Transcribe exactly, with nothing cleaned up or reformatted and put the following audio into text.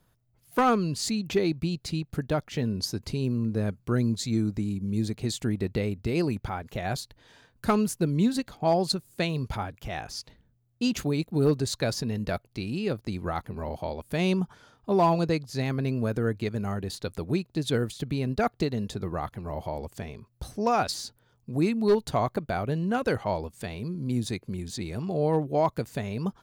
From C J B T Productions, the team that brings you the Music History Today daily podcast, comes the Music Halls of Fame podcast. Each week, we'll discuss an inductee of the Rock and Roll Hall of Fame, along with examining whether a given artist of the week deserves to be inducted into the Rock and Roll Hall of Fame. Plus, we will talk about another Hall of Fame, Music Museum, or Walk of Fame